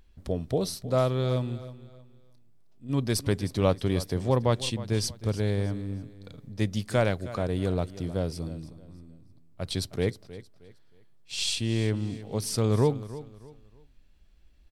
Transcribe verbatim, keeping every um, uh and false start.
pompos, dar nu despre titulaturi este vorba, ci despre dedicarea cu care el activează în acest proiect. Și o să-l rog